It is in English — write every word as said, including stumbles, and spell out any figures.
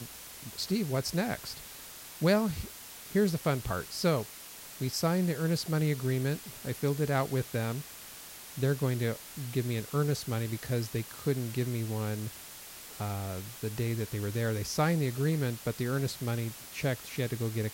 Steve, what's next? Well, here's the fun part. So we signed the earnest money agreement. I filled it out with them. They're going to give me an earnest money because they couldn't give me one uh, the day that they were there. They signed the agreement, but the earnest money check, she had to go get a